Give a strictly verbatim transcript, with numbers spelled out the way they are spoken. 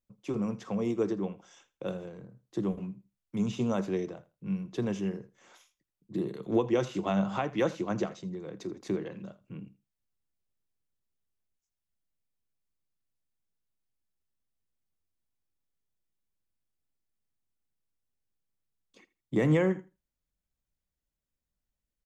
就能成为一个这种呃这种明星啊之类的。嗯，真的是，这我比较喜欢，还比较喜欢蒋欣这个这个这个人的。嗯。闫妮儿